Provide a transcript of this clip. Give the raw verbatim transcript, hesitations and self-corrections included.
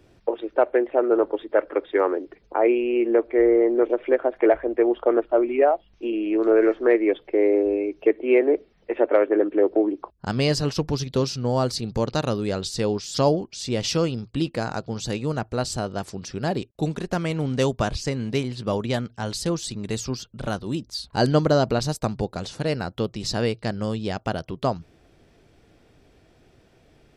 o se está pensando en opositar próximamente. Ahí lo que nos refleja es que la gente busca una estabilidad y uno de los medios que, que tiene és a través de l'empleo públic. A més, als opositors no els importa reduir el seu sou si això implica aconseguir una plaça de funcionari. Concretament, un deu per cent d'ells veurien els seus ingressos reduïts. El nombre de places tampoc els frena, tot i saber que no hi ha per a tothom.